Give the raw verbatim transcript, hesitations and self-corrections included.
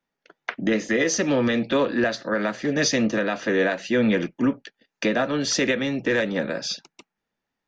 Desde ese momento las relaciones entre la federación y el club quedaron seriamente dañadas.